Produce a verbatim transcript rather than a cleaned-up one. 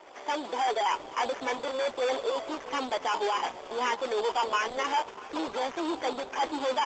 स्तंभ ढह गया। अब इस मंदिर में केवल एक ही स्तंभ बचा हुआ है। यहाँ के लोगों का मानना है कि जैसे ही कलयुग खत्म होगा